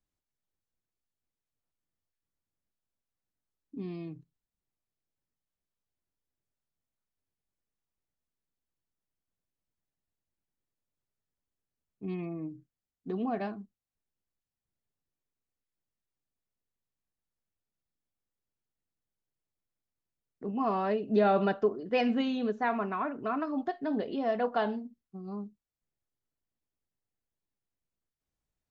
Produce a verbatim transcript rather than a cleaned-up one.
Ừ. Ừ. Đúng rồi đó. Đúng rồi, giờ mà tụi Gen Z mà sao mà nói được, nó nó không thích nó nghĩ, đâu cần. Ừ.